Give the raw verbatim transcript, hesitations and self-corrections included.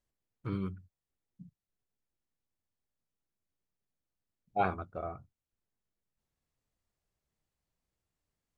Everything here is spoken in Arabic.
امم. فاهمك اه.